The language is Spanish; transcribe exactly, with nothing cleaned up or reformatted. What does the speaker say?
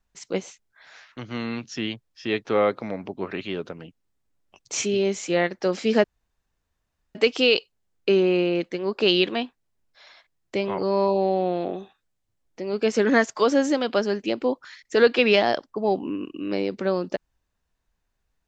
después. Ujú, sí, sí actuaba como un poco rígido también. Sí, es cierto. Fíjate que eh, tengo que irme. Oh, Tengo, tengo que hacer unas cosas, se me pasó el tiempo. Solo quería como medio preguntar